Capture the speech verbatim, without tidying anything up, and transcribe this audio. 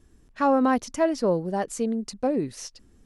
How am I to tell it all without seeming to boast?